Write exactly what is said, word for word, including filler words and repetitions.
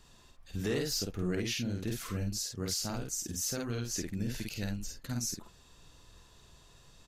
This operational difference results in several significant consequences.